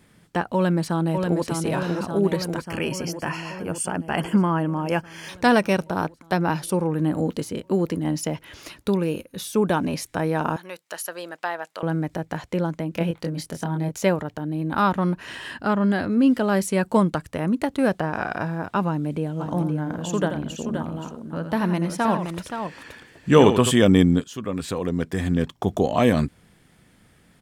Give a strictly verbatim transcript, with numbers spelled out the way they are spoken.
Olemme saaneet olemme uutisia saaneet, uudesta olemme kriisistä saaneet, jossain päin maailmaa. Ja tällä kertaa tämä surullinen uutisi, uutinen se tuli Sudanista ja nyt tässä viime päivät olemme tätä tilanteen kehittymistä saaneet seurata. Niin Aaron, Aaron minkälaisia kontakteja, mitä työtä Avainmedialla on Sudanin suunnalla tähän mennessä ollut? Joo, tosiaan niin Sudanissa olemme tehneet koko ajan